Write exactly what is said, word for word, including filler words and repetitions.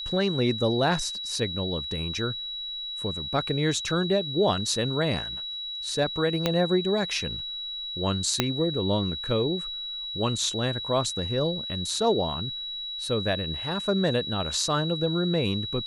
plainly the last signal of danger, for the buccaneers turned at once and ran, separating in every direction, one seaward along the cove, one slant across the hill, and so on, so that in half a minute not a sign of them remained but